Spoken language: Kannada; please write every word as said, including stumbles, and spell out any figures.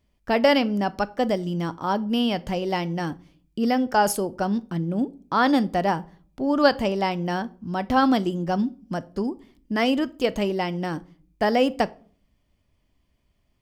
ಕಡರೆಮ್‌ನ ಪಕ್ಕದಲ್ಲಿನ ಆಗ್ನೇಯ ಥೈಲ್ಯಾಂಡ್‌ನ ಇಲಂಕಾಸೋಕಮ್ ಅನ್ನು ಆನಂತರ ಪೂರ್ವ ಥೈಲ್ಯಾಂಡ್‌ನ ಮಠಾಮಲಿಂಗಮ್ ಮತ್ತು ನೈಋತ್ಯ ಥೈಲ್ಯಾಂಡ್‌ನ ತಲೈತಕ್ಕಾನ್